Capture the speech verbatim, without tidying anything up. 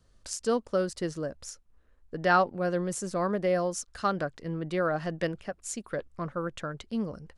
still closed his lips. The doubt whether Missus Armadale's conduct in Madeira had been kept secret on her return to England.